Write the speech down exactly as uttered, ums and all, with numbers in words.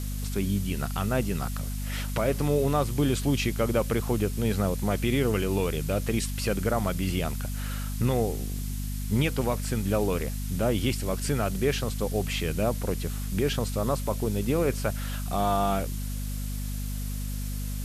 едино, она одинаковая. Поэтому у нас были случаи, когда приходят, ну не знаю, вот мы оперировали лори, да, триста пятьдесят грамм обезьянка. Но нету вакцин для лори, да, есть вакцина от бешенства общая, да, против бешенства, она спокойно делается. А